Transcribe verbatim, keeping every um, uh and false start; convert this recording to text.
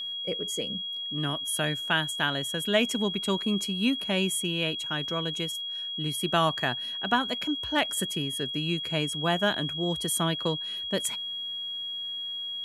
it would seem. Not so fast, Alice, as later we'll be talking to U K C E H hydrologist Lucy Barker about the complexities of the U K's weather and water cycle that's